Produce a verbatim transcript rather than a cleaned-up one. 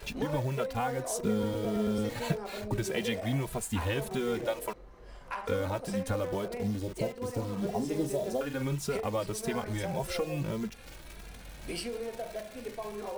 über hundert Targets. Äh, gut, dass A J Green nur fast die Hälfte dann von äh, hatte, die Tyler Boyd umgesetzt hat. Das ist dann die andere Seite der Münze, aber das Thema hatten wir im Off schon äh, mit